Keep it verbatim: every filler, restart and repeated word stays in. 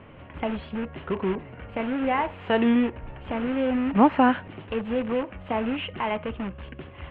Salut Philippe. Coucou. Salut Lias. Salut. Salut Léonie. Bonsoir. Et Diego, salut à la technique.